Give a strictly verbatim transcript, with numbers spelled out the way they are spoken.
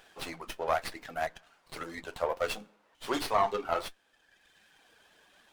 which will actually connect through the television. So East Landon has